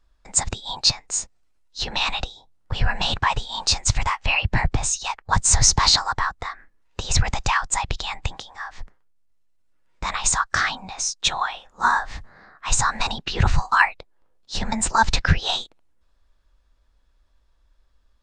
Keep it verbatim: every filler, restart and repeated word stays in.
of the ancients. Humanity. We were made by the ancients for that very purpose, yet what's so special about them? These were the doubts I began thinking of. Then I saw kindness, joy, love. I saw many beautiful art. Humans love to create.